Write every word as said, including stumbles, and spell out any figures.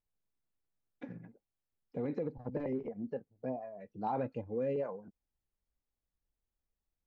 طب انت بتحبها ايه؟ يعني انت بتحبها تلعبها كهوايه ولا؟